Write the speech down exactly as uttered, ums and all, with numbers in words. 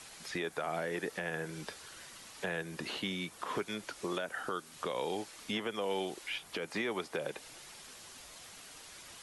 Zia died, and and he couldn't let her go, even though Jadzia was dead.